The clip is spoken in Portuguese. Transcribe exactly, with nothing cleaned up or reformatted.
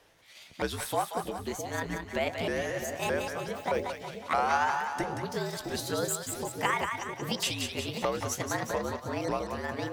Mas o foco do, desse treinamento P E P é ah, tem muitas pessoas que focaram vinte dias que a gente falou essa semana falando com ele, treinamento